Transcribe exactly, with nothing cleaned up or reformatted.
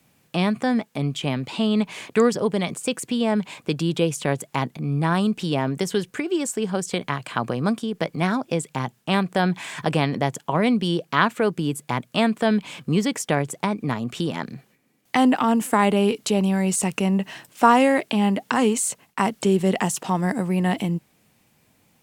Anthem and Champagne. Doors open at six p.m. The D J starts at nine p.m. This was previously hosted at Cowboy Monkey, but now is at Anthem. Again, that's R and B, Afro beats at Anthem. Music starts at nine p.m. And on Friday, January second, Fire and Ice at David S. Palmer Arena in